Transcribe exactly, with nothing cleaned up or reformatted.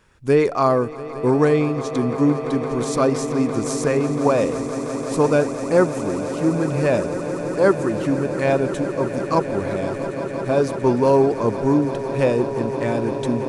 They are arranged and grouped in precisely the same way, so that every human head, every human attitude of the upper half, has below a brute head and attitude